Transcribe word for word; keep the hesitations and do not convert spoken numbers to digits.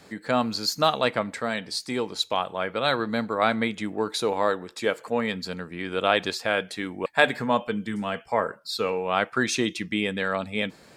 comes, it's not like I'm trying to steal the spotlight, but I remember I made you work so hard with Jeff Coyen's interview that I just had to uh, had to come up and do my part. So I appreciate you being there on hand.